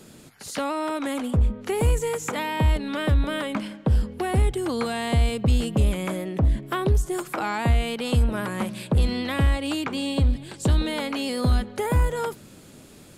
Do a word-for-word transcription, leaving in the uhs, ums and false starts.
So many things inside my mind. Where do I begin? I'm still fighting my inner demon. So many what that of